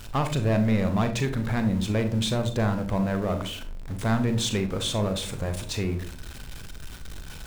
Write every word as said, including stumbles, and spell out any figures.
After their meal my two companions laid themselves down upon their rugs, and found in sleep a solace for their fatigue.